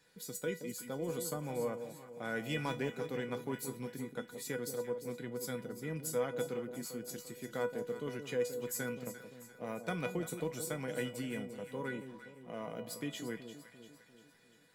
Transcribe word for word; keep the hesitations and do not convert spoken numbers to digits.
состоит из того же самого ви эм эй ди, который находится внутри, как сервис работает внутри vCenter, би эм си эй, который выписывает сертификаты, это тоже часть vCenter. Там находится тот же самый ай ди эм, который обеспечивает